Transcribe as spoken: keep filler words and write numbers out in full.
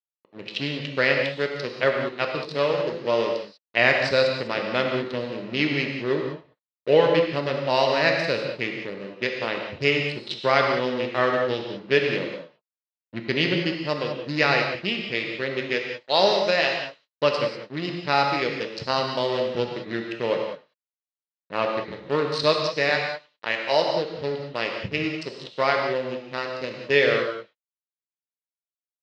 machine transcripts of every episode, as well as access to my members-only MeWe group, or become an all-access patron and get my paid subscriber-only articles and videos. You can even become a V I P patron to get all of that, plus a free copy of the Tom Mullen book of your choice. Now, if you prefer Substack, I also post my paid subscriber-only content there,